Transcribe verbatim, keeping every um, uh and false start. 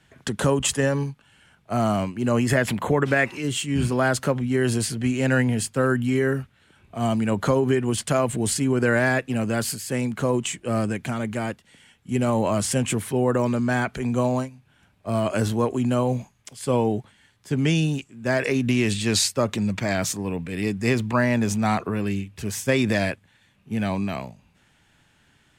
to coach them. Um, you know, he's had some quarterback issues the last couple of years. This will be entering his third year. Um, you know, COVID was tough. We'll see where they're at. You know, that's the same coach uh, that kind of got, you know, uh, Central Florida on the map and going, uh, as what we know. So, to me, that A D is just stuck in the past a little bit. It, his brand is not really to say that, you know, no.